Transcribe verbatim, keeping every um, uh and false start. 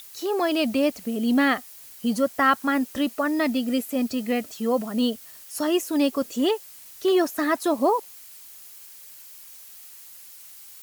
के मैले डेथ भेलीमा हिजो तापमान त्रिपन्न डिग्री सेन्टिग्रेड थियो भनी सही सुनेको थिएँ? के यो साँचो हो?